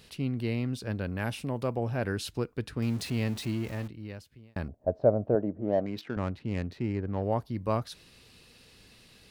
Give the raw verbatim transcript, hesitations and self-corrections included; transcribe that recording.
fifteen games and a national doubleheader split between T N T and E S P N. At seven thirty p.m. Eastern on T N T, the Milwaukee Bucks